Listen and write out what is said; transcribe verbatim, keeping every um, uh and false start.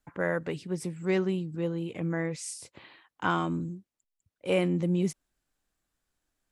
rapper, but he was really, really immersed um, in the music